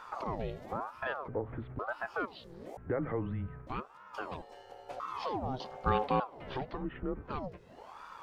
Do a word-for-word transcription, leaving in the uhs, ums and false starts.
of his message. Dalhousie, Health Commissioner